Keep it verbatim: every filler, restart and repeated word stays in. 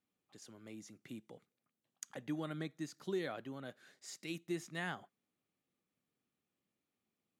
to some amazing people. I do want to make this clear. I do want to state this now.